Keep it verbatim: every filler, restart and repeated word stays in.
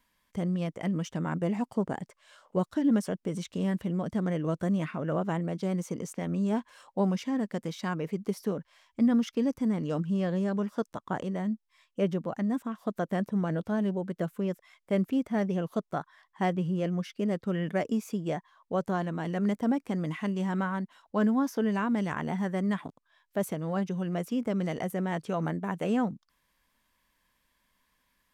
تنمية المجتمع بالعقوبات. وقال مسعود بيزشكيان في المؤتمر الوطني حول وضع المجالس الإسلامية ومشاركة الشعب في الدستور إن مشكلتنا اليوم هي غياب الخطة، قائلا يجب أن نضع خطة ثم نطالب بتفويض تنفيذ هذه الخطة. هذه هي المشكلة الرئيسية، وطالما لم نتمكن من حلها معا ونواصل العمل على هذا النحو فسنواجه المزيد من الأزمات يوما بعد يوم.